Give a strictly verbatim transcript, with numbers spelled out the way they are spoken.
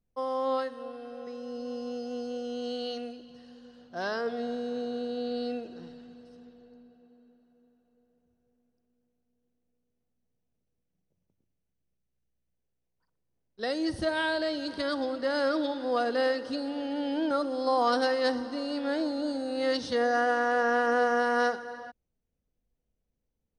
آمين. ليس عليك هداهم ولكن الله يهدي من يشاء